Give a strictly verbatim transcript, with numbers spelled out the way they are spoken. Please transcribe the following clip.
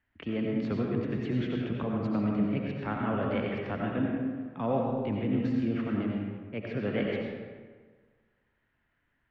Klienten zurück ins Beziehungsglück zu kommen, und zwar mit dem Ex-Partner oder der Ex-Partnerin, auch dem Bindungsstil von dem Ex oder der Ex